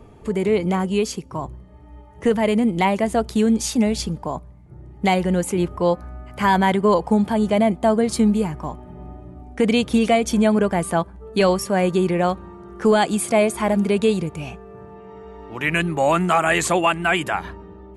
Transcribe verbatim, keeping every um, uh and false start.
부대를 나귀에 싣고 그 발에는 낡아서 기운 신을 신고 낡은 옷을 입고 다 마르고 곰팡이가 난 떡을 준비하고 그들이 길갈 진영으로 가서 여호수아에게 이르러 그와 이스라엘 사람들에게 이르되 우리는 먼 나라에서 왔나이다.